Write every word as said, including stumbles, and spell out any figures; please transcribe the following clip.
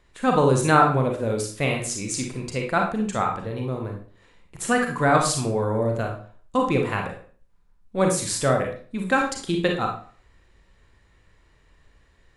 Trouble is not one of those fancies you can take up and drop at any moment. It's like a grouse moor or the opium habit. Once you start it, you've got to keep it up.